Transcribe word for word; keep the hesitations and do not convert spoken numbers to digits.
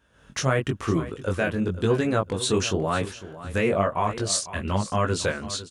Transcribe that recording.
Try to prove that in the building up of social life, they are artists and not artisans.